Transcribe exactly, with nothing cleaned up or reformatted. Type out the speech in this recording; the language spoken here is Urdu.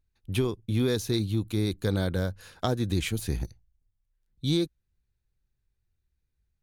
جو یو ایس اے، یو کے، کینیڈا آدی دیشوں سے ہیں۔ یہ